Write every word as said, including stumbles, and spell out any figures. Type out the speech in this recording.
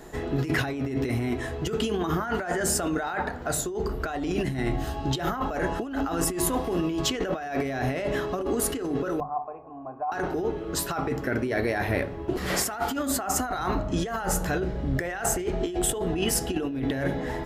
दिखाई देते हैं जो कि महान राजा सम्राट अशोक कालीन हैं, जहां पर उन अवशेषों को नीचे दबाया गया है और उसके ऊपर वहां पर एक मजार को स्थापित कर दिया गया है। साथियों, सासाराम यह स्थल गया से एक सौ बीस किलोमीटर,